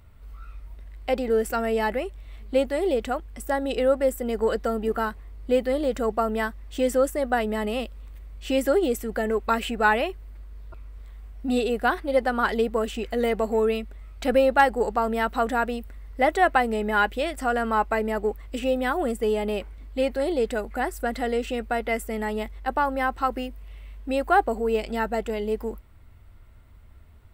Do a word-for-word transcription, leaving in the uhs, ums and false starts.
Edilo Sama Yadwin, Litwin Little, Sami Europe Senego Atombuka, Litwin Little Palmia, she is also by Mane. She is so Yesukano Pashibare. Miega, Nidama labor she a labor horim, Tabe by go about Mia Pautabi, letter by Gamia Piet, Talama by Miago, Jamia Wednesday and Litwin Little, Gas ventilation by Destinaya, about Mia Paupi, Miaguapahuya, Nabadre Legu.